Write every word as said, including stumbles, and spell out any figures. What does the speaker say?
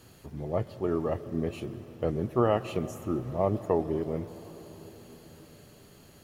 of molecular recognition and interactions through non-covalent